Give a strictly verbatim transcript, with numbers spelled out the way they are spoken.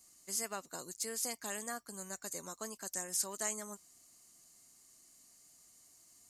ベルゼバブが宇宙船カルナークの中で孫に語る壮大な物語。